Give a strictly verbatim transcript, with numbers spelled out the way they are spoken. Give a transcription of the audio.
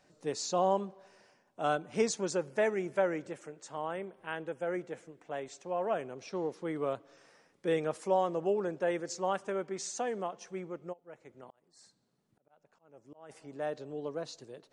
this psalm. Um, his was a very, very different time and a very different place to our own. I'm sure if we were being a fly on the wall in David's life, there would be so much we would not recognize about the kind of life he led and all the rest of it.